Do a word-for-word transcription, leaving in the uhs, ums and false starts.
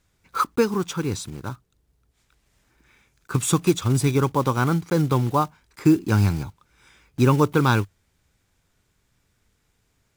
흑백으로 처리했습니다. 급속히 전 세계로 뻗어가는 팬덤과 그 영향력, 이런 것들 말고